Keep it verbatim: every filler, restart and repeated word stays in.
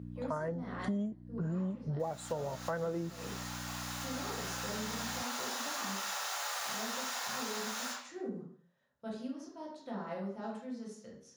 time qui rit boisson. Finally, true, but he was about to die without resistance.